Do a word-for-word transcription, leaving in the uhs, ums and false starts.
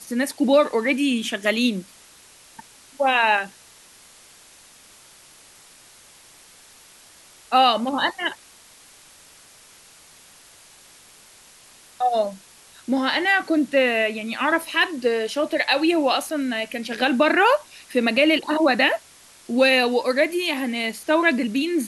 بس ناس كبار اوريدي شغالين. و اه ما هو انا اه ما هو انا كنت يعني اعرف حد شاطر قوي، هو اصلا كان شغال بره في مجال القهوة ده، واوريدي هنستورد البينز